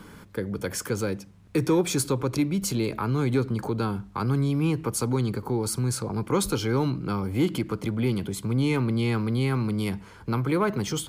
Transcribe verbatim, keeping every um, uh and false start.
как бы так сказать, это общество потребителей, оно идет никуда, оно не имеет под собой никакого смысла, мы просто живем в веке потребления, то есть мне, мне, мне, мне, нам плевать на чувство